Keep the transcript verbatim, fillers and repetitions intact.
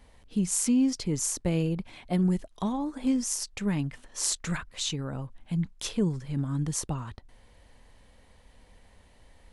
He seized his spade and with all his strength struck Shiro and killed him on the spot.